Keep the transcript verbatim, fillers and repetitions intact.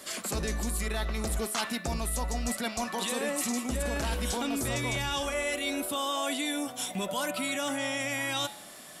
सधैँ खुसी राख्ने उसको साथी बन्न सकौँ उसले मन पर्छ रे जुन उसको राती बन्न सकौँ Baby I'm waiting for you म पर्खिरहे